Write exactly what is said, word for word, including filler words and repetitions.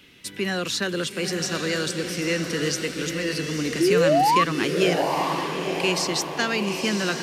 Espina dorsal de los países desarrollados de Occidente desde que los medios de comunicación anunciaron ayer que se estaba iniciando la